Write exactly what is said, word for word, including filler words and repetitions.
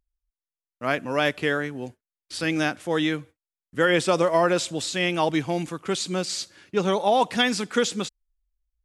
Right? Mariah Carey will sing that for you. Various other artists will sing, I'll Be Home for Christmas. You'll hear all kinds of Christmas